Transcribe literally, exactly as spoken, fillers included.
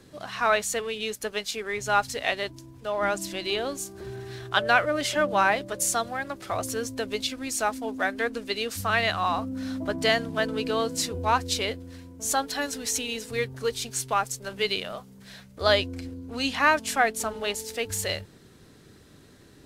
how I said we use DaVinci Resolve to edit Nora's videos. I'm not really sure why, but somewhere in the process, DaVinci Resolve will render the video fine and all, but then when we go to watch it, sometimes we see these weird glitching spots in the video. Like, we have tried some ways to fix it.